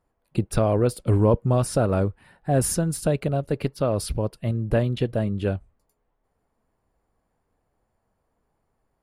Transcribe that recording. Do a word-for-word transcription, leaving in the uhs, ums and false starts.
Guitarist Rob Marcello has since taken up the guitar spot in Danger Danger.